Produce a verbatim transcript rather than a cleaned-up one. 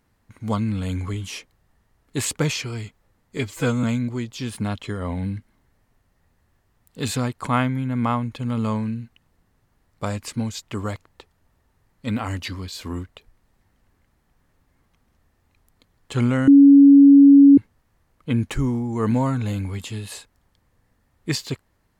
one language, especially if the language is not your own, is like climbing a mountain alone by its most direct and arduous route. To learn in two or more languages is to